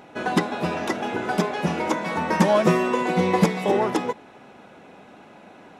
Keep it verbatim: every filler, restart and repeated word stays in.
One, four.